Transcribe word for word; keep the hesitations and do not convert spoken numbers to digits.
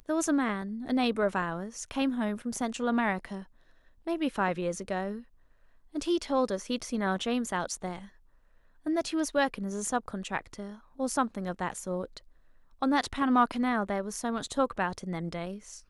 There was a man, a neighbour of ours, came home from Central America, maybe five years ago, and he told us he'd seen our James out there, and that he was working as a subcontractor, or something of that sort, on that Panama Canal there was so much talk about in them days.